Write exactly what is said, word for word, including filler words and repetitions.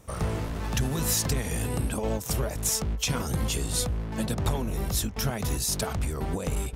To withstand all threats, challenges, and opponents who try to stop your way.